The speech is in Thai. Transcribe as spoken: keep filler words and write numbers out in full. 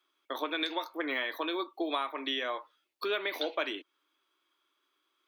แต่คนจะนึกว่าเป็นยังไงคนนึกว่ากูมาคนเดียวเพื่อนไม่ครบอ่ะดิ